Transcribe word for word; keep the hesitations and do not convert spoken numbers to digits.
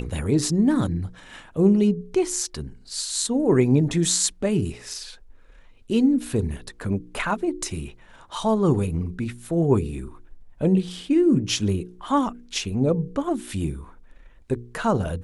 There is none, only distance soaring into space, infinite concavity hollowing before you, and hugely arching above you, the colour